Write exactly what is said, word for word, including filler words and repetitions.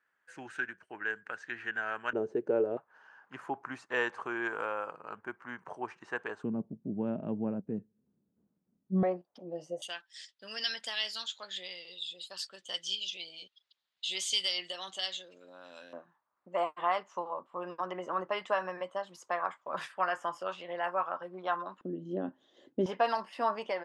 Source du problème parce que généralement dans ces cas-là, il faut plus être euh, un peu plus proche de ces personnes pour pouvoir avoir la paix. Oui, ben c'est ça. Donc oui, non mais tu as raison, je crois que je vais, je vais faire ce que tu as dit, je vais, je vais essayer d'aller davantage euh, vers elle pour, pour lui demander, mais on n'est pas du tout à même étage, mais c'est pas grave, je prends, je prends l'ascenseur, j'irai la voir régulièrement pour lui dire, mais j'ai pas non plus envie qu'elle